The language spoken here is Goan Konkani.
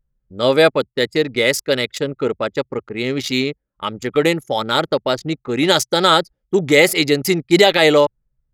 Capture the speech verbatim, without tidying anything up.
नव्या पत्त्याचेर गॅस कनॅक्शन करपाच्या प्रक्रियेविशीं आमचेकडेन फोनार तपासणी करिनासतनाच तूं गॅस एजन्सींत कित्याक आयलो?